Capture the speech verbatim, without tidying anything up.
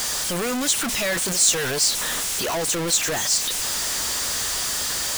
The room was prepared for the service. The altar was dressed.